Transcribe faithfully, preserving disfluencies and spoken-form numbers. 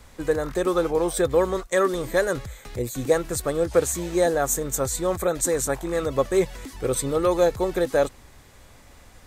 El delantero del Borussia Dortmund, Erling Haaland. El gigante español persigue a la sensación francesa Kylian Mbappé, pero si no logra concretar